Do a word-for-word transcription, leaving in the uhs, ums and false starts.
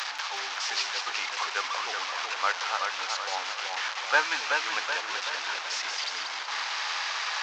ꯊꯧꯑꯣꯡꯁꯤꯡꯗꯒꯤ ꯈꯨꯗꯝ ꯑꯃ ꯑꯣꯏꯅ ꯃꯥꯔꯊꯥ ꯑꯔꯅꯁꯕꯥꯎꯝꯒꯤ ꯋꯤꯃꯦꯟ ꯍ꯭ꯌꯨꯃꯦꯟ ꯗꯦꯚꯂꯞꯃꯦꯟꯠ ꯍꯥꯏꯕꯁꯤ